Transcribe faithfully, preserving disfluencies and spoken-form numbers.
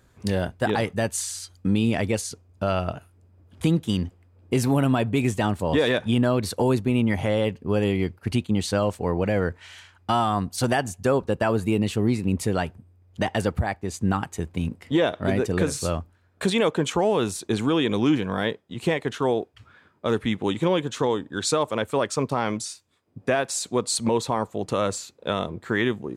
Yeah, that, yeah. I, that's me. I guess uh, thinking is one of my biggest downfalls. Yeah, yeah. You know, just always being in your head, whether you're critiquing yourself or whatever. Um, so that's dope that that was the initial reasoning to like that as a practice not to think. Yeah, right. The, to let it flow. Because you know, control is is really an illusion, right? You can't control other people. You can only control yourself, and I feel like sometimes that's what's most harmful to us um, creatively.